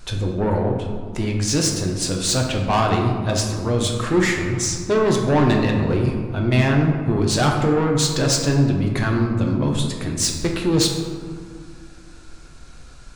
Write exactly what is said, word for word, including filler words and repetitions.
to the world the existence of such a body as the Rosicrucians, there was born in Italy a man who was afterwards destined to become the most conspicuous